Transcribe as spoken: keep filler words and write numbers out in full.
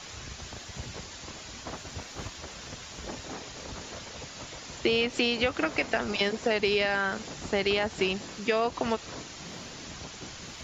Sí, sí, yo creo que también sería, sería así. Yo como